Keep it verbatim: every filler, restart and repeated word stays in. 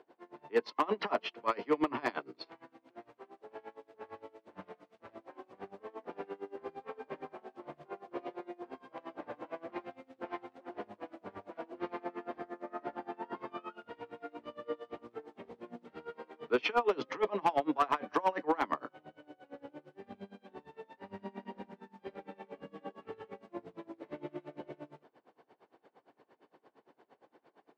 It's untouched by human hands. The shell is driven home by hydraulic rammer.